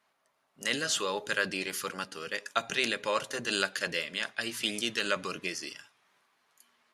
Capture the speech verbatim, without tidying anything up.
Nella sua opera di riformatore aprì le porte dell'Accademia ai figli della borghesia.